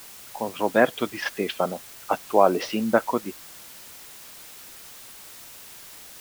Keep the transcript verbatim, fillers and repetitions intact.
con Roberto Di Stefano, attuale sindaco di